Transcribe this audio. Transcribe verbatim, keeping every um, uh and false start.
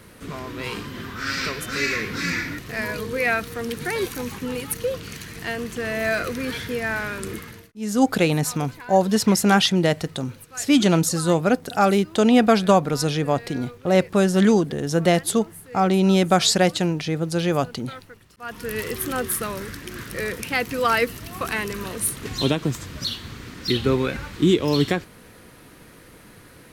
Norway, uh, we are from Ukraine, from Khmelnytski, and uh, we here... Iz Ukrajine smo. Ovde smo sa našim detetom. Sviđa nam se Zovrt, ali to nije baš dobro za životinje. Lepo je za ljude, za decu, ali nije baš srećan život za životinje. But it's not so happy life for animals. Odakle ste? Iz Doboja. I ovi kako?